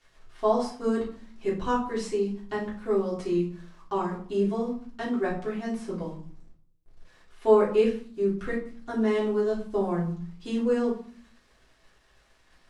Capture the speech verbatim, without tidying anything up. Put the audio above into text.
Falsehood, hypocrisy, and cruelty are evil and reprehensible. For if you prick a man with a thorn, he will